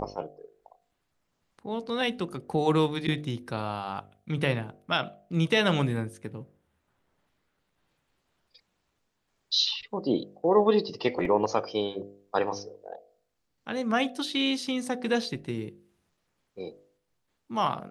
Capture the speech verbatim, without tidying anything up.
刺さるというか。フォートナイトかコールオブデューティーか、みたいな。まあ、似たようなもんでなんですけど。シーオーディー、コールオブデューティーって結構いろんな作品ありますよね。あれ、毎年新作出してて、ええ、まあ、